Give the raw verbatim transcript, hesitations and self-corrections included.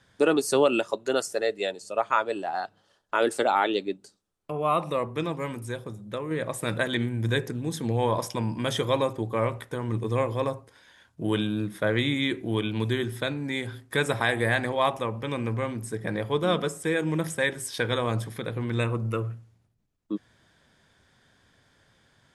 بيراميدز هو اللي خضنا السنه دي يعني الصراحه، عامل عامل فرقه عاليه جدا. هو عدل ربنا بيراميدز ياخد الدوري. اصلا الاهلي من بدايه الموسم وهو اصلا ماشي غلط، وقرارات كتير من الاداره غلط، والفريق والمدير الفني كذا حاجه. يعني هو عدل ربنا ان بيراميدز كان ياخدها، بس هي المنافسه هي لسه شغاله، وهنشوف في الاخير مين اللي هياخد الدوري.